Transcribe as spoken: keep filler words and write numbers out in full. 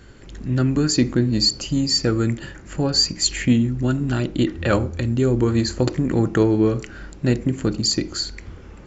Number sequence IS T seven four six three one nine eight L and Date of birth IS fourteen October nineteen forty six